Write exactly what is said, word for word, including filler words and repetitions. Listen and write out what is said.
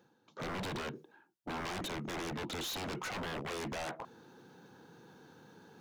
prevented it, we might have been able to see the trouble way back